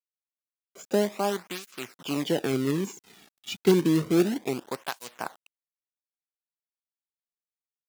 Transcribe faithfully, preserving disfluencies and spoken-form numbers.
Stir-fried beef with ginger onions, chicken bee hoon and otak-otak.